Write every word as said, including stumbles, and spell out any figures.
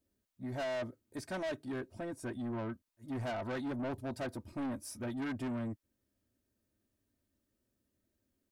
you have, it's kind of like your plants that you are, you have, right? You have multiple types of plants that you're doing.